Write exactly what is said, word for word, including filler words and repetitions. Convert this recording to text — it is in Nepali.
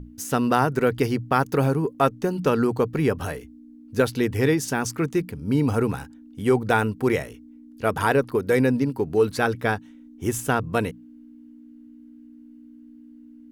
संवाद र केही पात्रहरू अत्यन्त लोकप्रिय भए, जसले धेरै सांस्कृतिक मिमहरूमा योगदान पुऱ्याए र भारतको दैनन्दिनको बोलचालका हिस्सा बने।